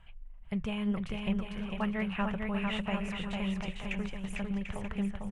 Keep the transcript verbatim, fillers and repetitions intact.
And Dan looked at him, wondering how the boyish face would change if the truth was suddenly told him.